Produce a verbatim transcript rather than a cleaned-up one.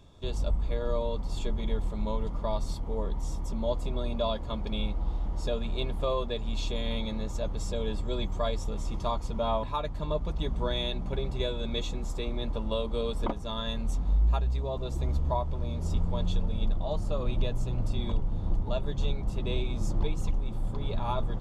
apparel distributor for motocross sports. It's a multi-million dollar company, so the info that he's sharing in this episode is really priceless. He talks about how to come up with your brand, putting together the mission statement, the logos, the designs, how to do all those things properly and sequentially, and also he gets into leveraging today's basically free advertising